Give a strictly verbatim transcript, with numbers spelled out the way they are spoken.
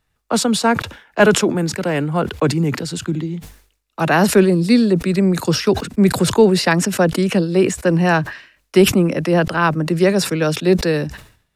Og som sagt er der to mennesker, der er anholdt, og de nægter sig skyldige. Og der er selvfølgelig en lille bitte mikroskopisk chance for, at de ikke har læst den her dækning af det her drab, men det virker selvfølgelig også lidt, øh,